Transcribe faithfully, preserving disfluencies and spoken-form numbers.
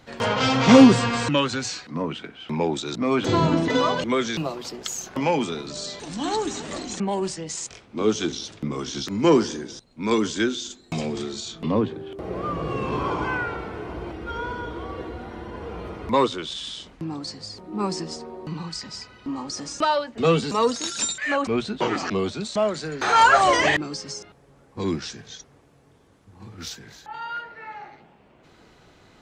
Moses. Moses. Moses. Moses. Moses. Moses. Moses. Moses. Moses. Moses. Moses. Moses. Moses. Moses. Moses. Moses. Moses. Moses. Moses. Moses. Moses. Moses. Moses. Moses. Moses. Moses. Moses. Moses. Moses. Moses. Moses. Moses.